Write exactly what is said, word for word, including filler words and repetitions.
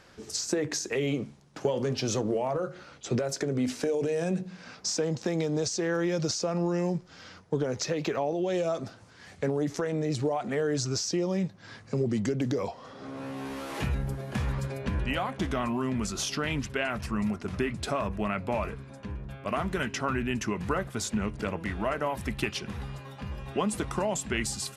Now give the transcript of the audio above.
six, eight, twelve inches of water. So that's going to be filled in. Same thing in this area, the sunroom. We're going to take it all the way up and reframe these rotten areas of the ceiling, and we'll be good to go. The Octagon room was a strange bathroom with a big tub when I bought it, but I'm going to turn it into a breakfast nook that'll be right off the kitchen. Once the crawl space is